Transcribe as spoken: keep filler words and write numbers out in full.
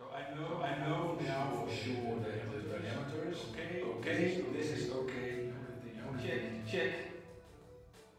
I know, I know now for sure that the diameters, okay, okay, this is okay, check, check.